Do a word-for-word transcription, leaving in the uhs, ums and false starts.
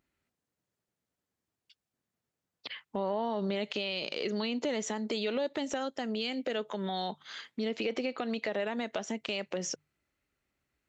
Oh, mira que es muy interesante. Yo lo he pensado también, pero como, mira, fíjate que con mi carrera me pasa que pues